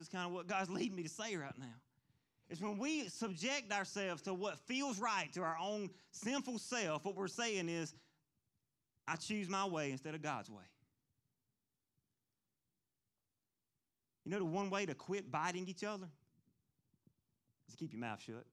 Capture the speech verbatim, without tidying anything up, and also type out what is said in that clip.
is kind of what God's leading me to say right now. It's when we subject ourselves to what feels right, to our own sinful self, what we're saying is, I choose my way instead of God's way. You know the one way to quit biting each other is to keep your mouth shut.